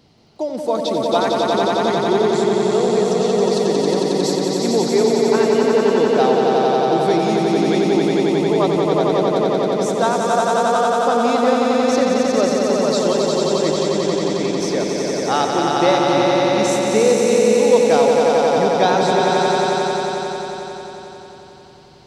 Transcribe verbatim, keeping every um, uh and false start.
Com um forte impacto, o idoso não resistiu aos ferimentos e morreu ainda no local. O veículo com atropelamento estava na família, segundo as informações do coletivo de polícia. A Politec esteve no local e o caso